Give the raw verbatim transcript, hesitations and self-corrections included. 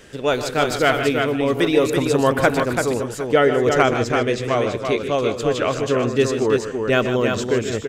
Like, subscribe, subscribe for more videos, come some more content come soon. You already know what time it is, man. Make sure you follow the kick, follow the Twitch, also join the Discord down below in the description.